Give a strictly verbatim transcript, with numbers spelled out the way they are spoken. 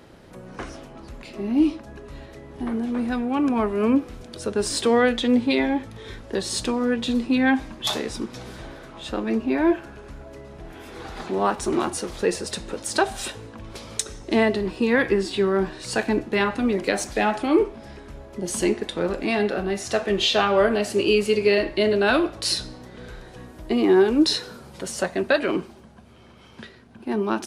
Okay, and then we have one more room. So there's storage in here, there's storage in here. I'll show you some shelving here. Lots and lots of places to put stuff. And in here is your second bathroom, your guest bathroom. The sink, a toilet, and a nice step-in shower, nice and easy to get in and out. And the second bedroom. Again, lots